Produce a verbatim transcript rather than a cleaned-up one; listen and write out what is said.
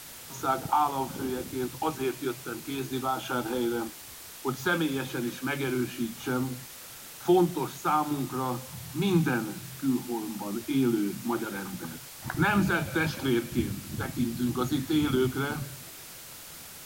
ország államfőjeként azért jöttem Kézdivásárhelyre, hogy személyesen is megerősítsem, fontos számunkra minden külhonban élő magyar ember. Nemzettestvérként tekintünk az itt élőkre,